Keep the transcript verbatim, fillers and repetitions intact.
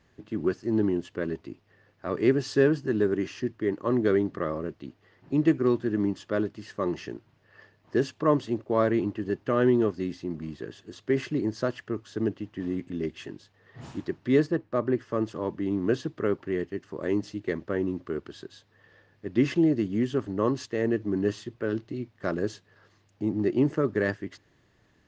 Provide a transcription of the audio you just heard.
within the municipality. However, service delivery should be an ongoing priority, integral to the municipality's function. This prompts inquiry into the timing of these imbizos, especially in such proximity to the elections. It appears that public funds are being misappropriated for A N C campaigning purposes. Additionally, the use of non-standard municipality colours in the infographics